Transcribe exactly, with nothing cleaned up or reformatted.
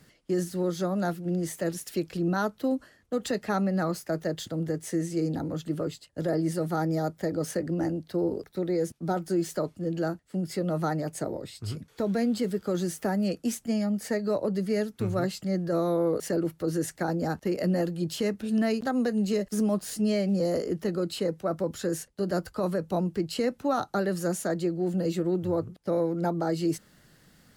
jest złożona w Ministerstwie Klimatu. No, czekamy na ostateczną decyzję i na możliwość realizowania tego segmentu, który jest bardzo istotny dla funkcjonowania całości. Mhm. To będzie wykorzystanie istniejącego odwiertu mhm. właśnie do celów pozyskania tej energii cieplnej. Tam będzie wzmocnienie tego ciepła poprzez dodatkowe pompy ciepła, ale w zasadzie główne źródło to na bazie